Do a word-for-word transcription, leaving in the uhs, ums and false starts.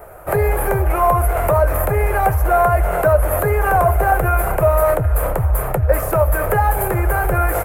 Wir sind groß, Palästina schreit, das ist Liebe auf der Rückbank. Ich hoffe, wir werden nie